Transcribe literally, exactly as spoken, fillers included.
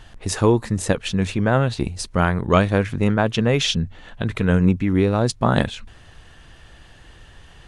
His whole conception of humanity sprang right out of the imagination and can only be realized by it.